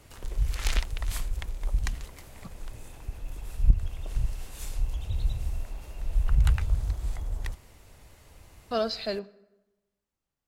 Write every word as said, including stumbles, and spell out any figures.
خلاص حلو.